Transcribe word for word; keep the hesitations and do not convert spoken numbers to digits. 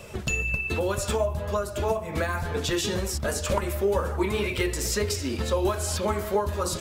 But what's twelve plus twelve, you math magicians? That's twenty-four. We need to get to sixty. So what's twenty-four plus